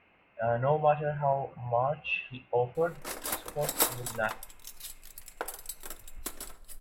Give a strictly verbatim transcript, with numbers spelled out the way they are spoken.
Uh, no matter how much he offered, Scott would not.